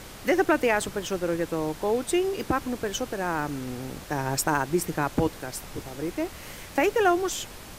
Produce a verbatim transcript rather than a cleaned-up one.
Δεν θα πλατιάσω περισσότερο για το coaching, υπάρχουν περισσότερα τα, στα αντίστοιχα podcast που θα βρείτε. Θα ήθελα όμως